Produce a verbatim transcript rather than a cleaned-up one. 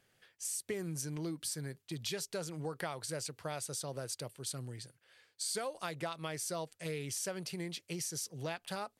spins and loops, and it, it just doesn't work out because it has to process all that stuff for some reason. So I got myself a seventeen inch Asus laptop,